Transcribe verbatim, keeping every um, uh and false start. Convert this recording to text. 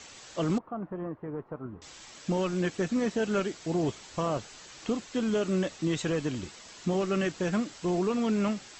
Ilmi konferensiyaga çyryly. Moğol Nefesiň eserleri urus, fars, türk dillerini neşir edildi. Moğol Nefesiň dogulun gününiň